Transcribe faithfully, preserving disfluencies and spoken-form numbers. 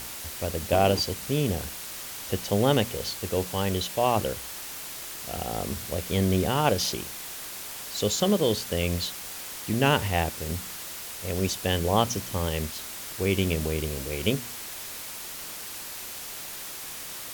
by the goddess Athena to Telemachus to go find his father, um, like in the Odyssey. So some of those things do not happen, and we spend lots of time waiting and waiting and waiting.